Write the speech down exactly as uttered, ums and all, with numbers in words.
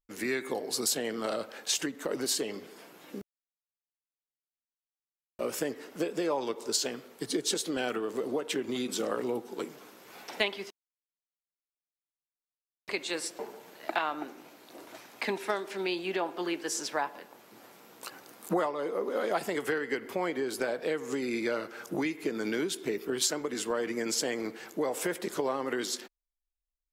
vehicles, the same uh, streetcar, the same uh, thing. They, they all look the same. It's, it's just a matter of what your needs are locally. Thank you. Could just um, confirm for me you don't believe this is rapid? Well, I, I think a very good point is that every uh, week in the newspaper, somebody's writing and saying, well, fifty kilometers